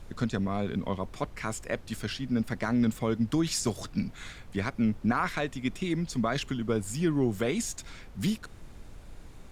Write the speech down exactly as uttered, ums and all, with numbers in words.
Ihr könnt ja mal in eurer Podcast-App die verschiedenen vergangenen Folgen durchsuchten. Wir hatten nachhaltige Themen, zum Beispiel über Zero Waste. Wie